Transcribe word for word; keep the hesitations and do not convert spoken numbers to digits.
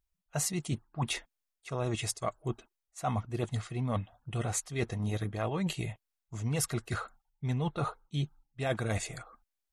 осветить путь человечества от самых древних времен до расцвета нейробиологии в нескольких минутах и биографиях.